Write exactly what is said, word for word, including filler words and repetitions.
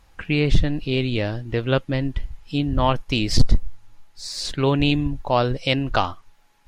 Recreation area development in northeast Slonim called Enka.